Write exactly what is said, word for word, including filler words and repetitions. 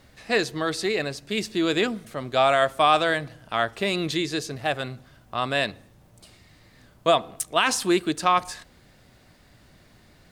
His mercy and his peace be with you from God our Father and our King Jesus in heaven. Amen. Well, last week we talked